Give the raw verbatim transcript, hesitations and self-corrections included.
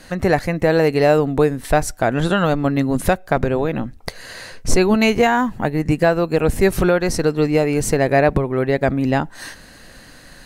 La gente habla de que le ha dado un buen zasca. Nosotros no vemos ningún zasca, pero bueno. Según ella, ha criticado que Rocío Flores el otro día diese la cara por Gloria Camila.